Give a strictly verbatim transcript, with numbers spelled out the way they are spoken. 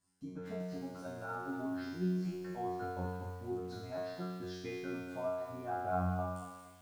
Die Befestigungsanlage wurde stilisiert ausgebaut und wurde zum Herzstück des späteren Fort Niagara.